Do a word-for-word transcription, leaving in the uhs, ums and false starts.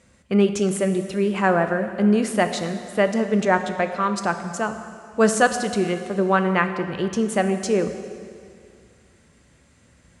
In eighteen seventy-three, however, a new section, said to have been drafted by Comstock himself, was substituted for the one enacted in eighteen seventy-two.